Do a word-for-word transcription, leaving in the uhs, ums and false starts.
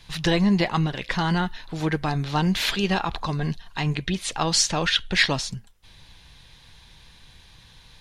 Auf Drängen der Amerikaner wurde beim Wanfrieder Abkommen ein Gebietsaustausch beschlossen.